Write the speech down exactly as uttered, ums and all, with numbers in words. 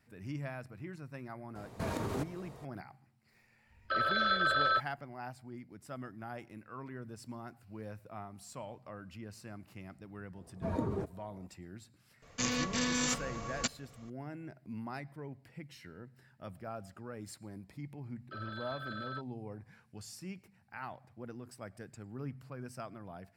that he has. But here's the thing I want to really point out. If we use what happened last week with Summer Ignite and earlier this month with um, SALT, our G S M camp that we're able to do with volunteers, if we say that's just one micro picture of God's grace when people who, who love and know the Lord will seek out what it looks like to, to really play this out in their life.